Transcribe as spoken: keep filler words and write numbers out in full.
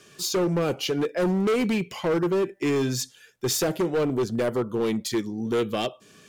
so much. And, and maybe part of it is the second one was never going to live up